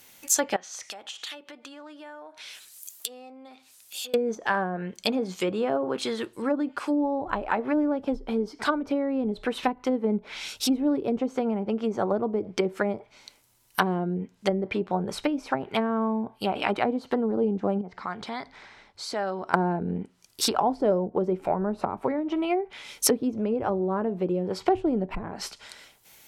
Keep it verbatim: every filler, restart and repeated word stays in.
it's like a sketch type of dealio in his um in his video, which is really cool. I, I really like his, his commentary and his perspective, and he's really interesting, and I think he's a little bit different um than the people in the space right now. Yeah, I, I just been really enjoying his content. So um he also was a former software engineer, so he's made a lot of videos, especially in the past,